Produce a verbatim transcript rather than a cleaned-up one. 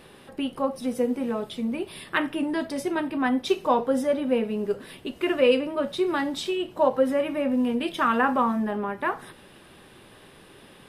Peacocks design ఇలా వచ్చింది and కింద వచ్చేసి మనకి మంచి కాపర్జరీ వేవింగ్, ఇక్కడ వేవింగ్ వచ్చి మంచి కాపర్జరీ వేవింగ్ అండి, చాలా బాగుంది అనమాట.